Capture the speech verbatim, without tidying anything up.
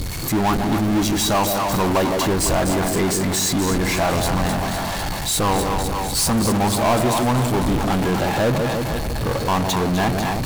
If you want, you can use yourself to put a light to the side of your face and see where your shadows land. So some of the most obvious ones will be under the head, or onto the neck,